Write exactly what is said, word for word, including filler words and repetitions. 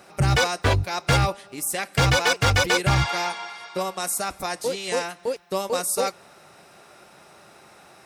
brava do Cabral e se acaba na piroca. Toma safadinha, toma só